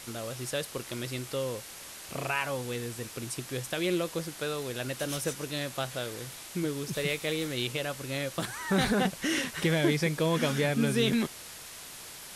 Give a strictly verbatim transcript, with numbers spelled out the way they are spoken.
andaba así, ¿sabes? Porque me siento raro, güey, desde el principio. Está bien loco ese pedo, güey. La neta no sé por qué me pasa, güey. Me gustaría que alguien me dijera por qué me pasa. Que me avisen cómo cambiarlo. Sí,